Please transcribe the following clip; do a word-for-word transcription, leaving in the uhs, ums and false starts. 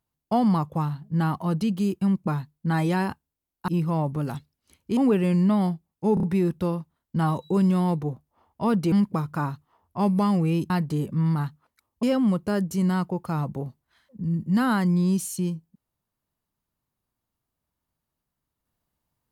ọ makwa na ọ dịghị mkpa na ya ihe ọbụla. O nwere nnọọ obi ụtọ na onye ọ bụ. Ọ dị mkpa ka ọ gbanwee adị mma. Ihe mmụta dị n'akụkọ a bụ na anyị isi